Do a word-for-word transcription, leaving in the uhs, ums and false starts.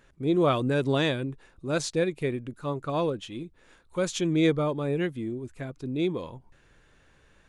Meanwhile, Ned Land, less dedicated to conchology, questioned me about my interview with Captain Nemo.